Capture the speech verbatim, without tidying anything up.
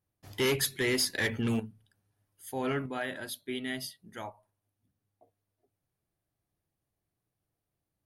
Takes place at noon, followed by a spinach drop.